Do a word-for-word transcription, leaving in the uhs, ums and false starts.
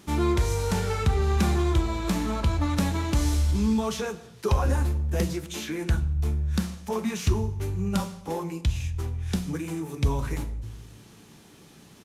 Може, доля та дівчина, побіжу на поміч, мрію в ноги